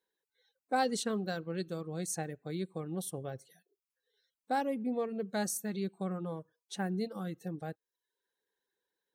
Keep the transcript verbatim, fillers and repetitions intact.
بعدش هم درباره داروهای سرپایی کرونا صحبت کردیم. برای بیماران بستری کرونا چندین آیتم و